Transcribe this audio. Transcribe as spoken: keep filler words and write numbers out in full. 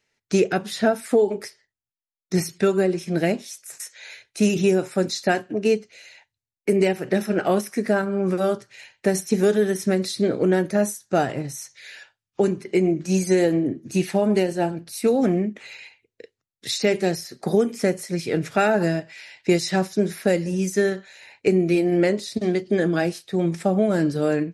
die Abschaffung des bürgerlichen Rechts, die hier vonstatten geht, in der davon ausgegangen wird, dass die Würde des Menschen unantastbar ist. Und in diesen, die Form der Sanktionen stellt das grundsätzlich in Frage. Wir schaffen Verliese, in denen Menschen mitten im Reichtum verhungern sollen.